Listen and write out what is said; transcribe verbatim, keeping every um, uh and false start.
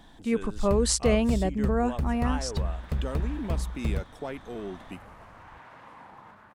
Do you propose staying in Edinburgh? I asked. Darlene must be uh, quite old. Be-